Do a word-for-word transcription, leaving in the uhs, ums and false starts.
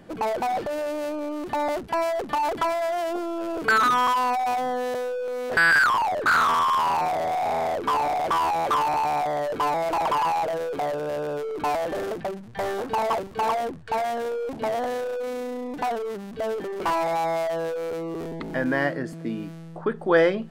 And that is the quick way